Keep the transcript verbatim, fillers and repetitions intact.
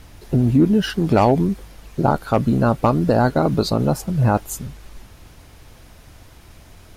Im jüdischen Glauben lag Rabbiner Bamberger besonders am Herzen.